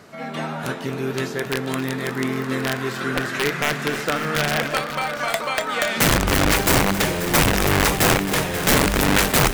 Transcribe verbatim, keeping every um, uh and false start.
I can do this every morning, every evening. I just scream straight back to sunrise.